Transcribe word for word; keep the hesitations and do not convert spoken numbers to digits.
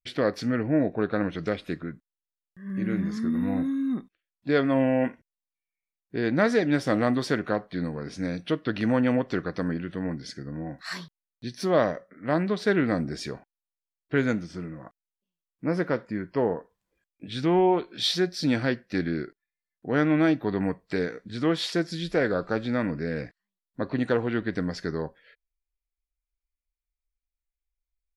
人を集める本をこれからもちょっと出していく、いるんですけども。で、あの、えー、なぜ皆さんランドセルかっていうのがですね、ちょっと疑問に思っている方もいると思うんですけども、はい、実はランドセルなんですよ。プレゼントするのは。なぜかっていうと、児童施設に入っている親のない子供って、児童施設自体が赤字なので、まあ国から補助を受けてますけど、